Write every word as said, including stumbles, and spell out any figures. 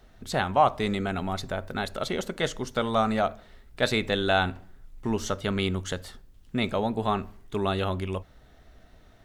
Sehän vaatii nimenomaan sitä, että näistä asioista keskustellaan ja käsitellään plussat ja miinukset niin kauan, kunhan tullaan johonkin loppuun.